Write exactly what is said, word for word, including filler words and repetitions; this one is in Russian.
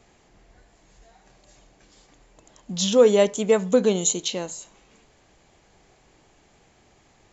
джой я тебя выгоню сейчас